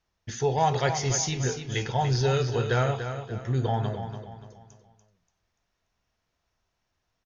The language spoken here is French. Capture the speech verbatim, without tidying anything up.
Il faut rendre accessibles les grandes œuvres d'art au plus grand nombre.